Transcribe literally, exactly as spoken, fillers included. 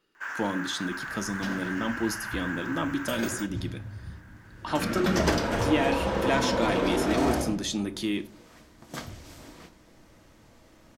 puan dışındaki kazanımlarından, pozitif yanlarından bir tanesiydi gibi. Haftanın diğer flash galibiyeti Everton dışındaki